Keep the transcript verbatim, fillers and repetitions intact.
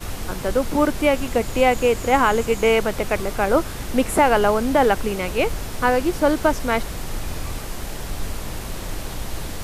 ಅಂಥದ್ದು ಪೂರ್ತಿಯಾಗಿ ಗಟ್ಟಿಯಾಗಿ ಇದ್ದರೆ ಆಲೂಗೆಡ್ಡೆ ಮತ್ತು ಕಡಲೆಕಾಳು ಮಿಕ್ಸ್ ಆಗಲ್ಲ, ಒಂದಲ್ಲ ಕ್ಲೀನಾಗಿ. ಹಾಗಾಗಿ ಸ್ವಲ್ಪ ಸ್ಮ್ಯಾಶ್